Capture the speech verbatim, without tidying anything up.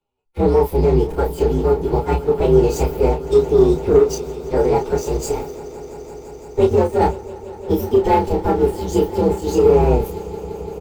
Comment se nomment les trois survivants qui vont accompagner le chasseur et qui coach lors de la prochaine chasse. Quoi qu'il en soit, n'hésitez pas à me faire part de suggestions au sujet de la